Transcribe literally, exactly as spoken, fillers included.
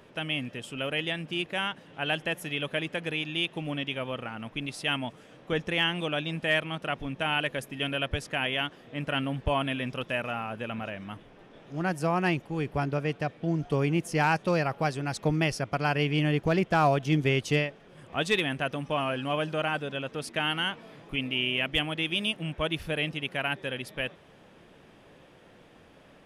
Esattamente, sull'Aurelia Antica, all'altezza di località Grilli, comune di Gavorrano. Quindi siamo quel triangolo all'interno tra Puntale, Castiglione della Pescaia, entrando un po' nell'entroterra della Maremma. Una zona in cui quando avete appunto iniziato era quasi una scommessa a parlare di vino di qualità, oggi invece... Oggi è diventato un po' il nuovo Eldorado della Toscana, quindi abbiamo dei vini un po' differenti di carattere rispetto